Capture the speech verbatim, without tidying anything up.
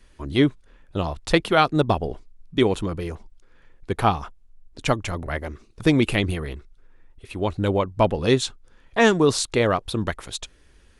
on you, and I'll take you out in the bubble, the automobile, the car, the chug-chug wagon, the thing we came here in, if you want to know what bubble is, and we'll scare up some breakfast.